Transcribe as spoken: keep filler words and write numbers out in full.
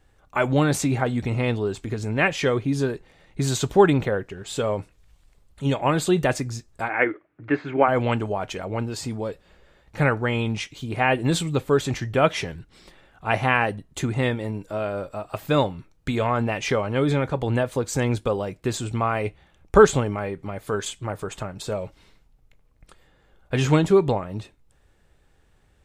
I want to see how you can handle this, because in that show, he's a he's a supporting character. So, you know, honestly, that's ex- I this is why I wanted to watch it. I wanted to see what kind of range he had, and this was the first introduction I had to him in a, a film beyond that show. I know he's in a couple of Netflix things, but like this was my personally my my first my first time. So I just went into it blind.